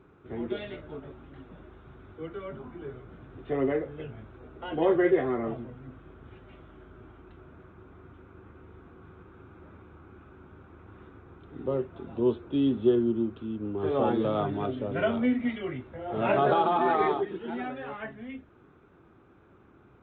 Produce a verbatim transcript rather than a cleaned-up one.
चलो बैठ, बहुत बैठे हाँ आराम से। बट दोस्ती जरूरी थी माशाल्लाह माशाल्लाह। धर्मवीर की जोड़ी दुनिया में आठवीं